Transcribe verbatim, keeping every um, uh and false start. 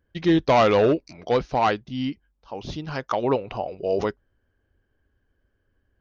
司機大佬唔該快啲，頭先喺九龍塘和域